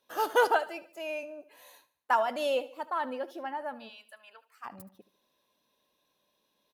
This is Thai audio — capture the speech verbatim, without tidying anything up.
จริง ๆ แต่ว่าดี ถ้าตอนนี้ก็คิดว่าน่าจะมี จะมีลูกทัน คิด